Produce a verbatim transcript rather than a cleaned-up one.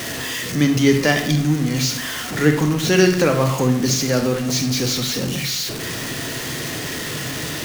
Mendieta y Núñez, reconocer el trabajo investigador en ciencias sociales.